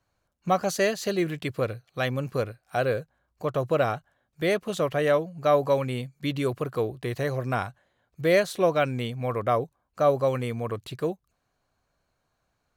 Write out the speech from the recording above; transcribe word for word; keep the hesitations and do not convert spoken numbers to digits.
माखासे सेलेब्रिटिफोर, लाइमोनफोर आरो गथ'फोरा बे फोसावथायाव गाव-गावनि भिडिअ'फोरखौ दैथायहरना बे स्लगाननि मददआव गाव-गावनि मददथिखौ